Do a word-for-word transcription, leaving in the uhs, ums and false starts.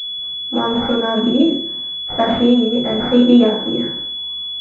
monsunabe, sashimi, and teriyaki.